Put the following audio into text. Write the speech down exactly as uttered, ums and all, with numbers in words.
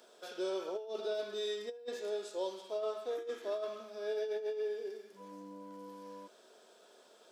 De woorden die Jezus ons gegeven heeft.